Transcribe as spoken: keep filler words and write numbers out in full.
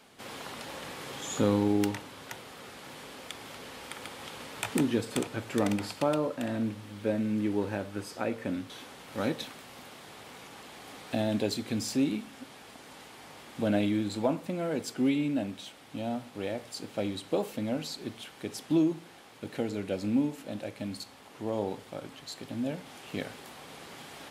So you'll just have to run this file, and then you will have this icon, right? And as you can see, when I use one finger it's green and yeah, reacts. If I use both fingers it gets blue, the cursor doesn't move, and I can scroll if I just get in there, here.